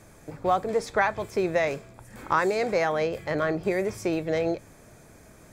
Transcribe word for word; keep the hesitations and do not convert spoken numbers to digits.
Welcome to Scrapple T V. I'm Ann Bailey, and I'm here this evening